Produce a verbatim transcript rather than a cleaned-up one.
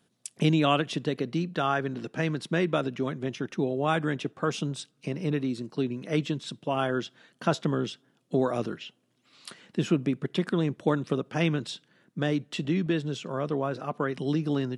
Any audit should take a deep dive into the payments made by the joint venture to a wide range of persons and entities, including agents, suppliers, customers, or others. This would be particularly important for the payments made to do business or otherwise operate legally in the